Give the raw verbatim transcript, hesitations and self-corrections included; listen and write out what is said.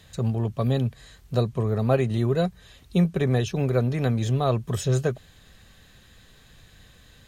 desenvolupament del programari lliure imprimeix un gran dinamisme al procés de